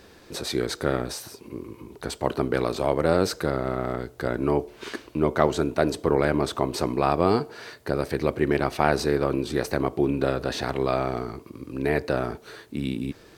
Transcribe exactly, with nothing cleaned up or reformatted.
La sensació és que es, que es porten bé les obres, que, que no, no causen tants problemes com semblava, que de fet la primera fase doncs, ja estem a punt de deixar-la neta i